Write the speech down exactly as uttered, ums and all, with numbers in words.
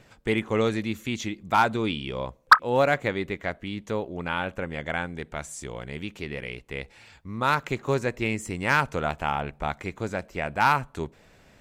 Pericolosi e difficili, vado io. Ora che avete capito un'altra mia grande passione, vi chiederete: ma che cosa ti ha insegnato la talpa? Che cosa ti ha dato?